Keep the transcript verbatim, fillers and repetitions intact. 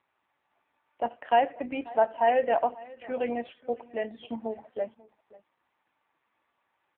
Das Kreisgebiet war Teil der ostthüringisch-vogtländischen Hochflächen.